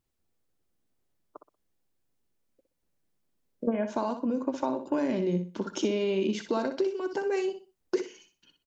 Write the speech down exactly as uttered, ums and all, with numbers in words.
É, fala comigo que eu falo com ele, porque explora tua irmã também.